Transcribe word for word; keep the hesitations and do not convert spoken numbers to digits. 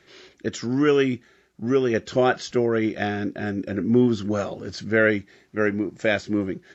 It's really, really a taut story, and, and, and it moves well. It's very, very move, fast moving.